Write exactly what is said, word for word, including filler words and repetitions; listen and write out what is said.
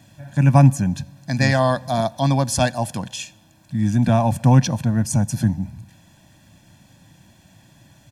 relevant sind. And they are uh, on the website auf Deutsch. Die sind da auf Deutsch auf der Website zu finden.